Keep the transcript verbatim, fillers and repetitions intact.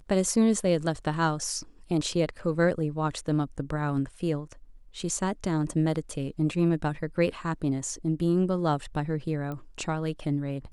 But as soon as they had left the house, and she had covertly watched them up the brow in the field, she sat down to meditate and dream about her great happiness in being beloved by her hero, Charlie Kinraid.